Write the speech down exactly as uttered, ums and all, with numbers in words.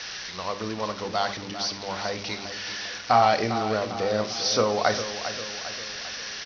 You know, I really want to go back and do some more hiking uh, in and around Banff. So I.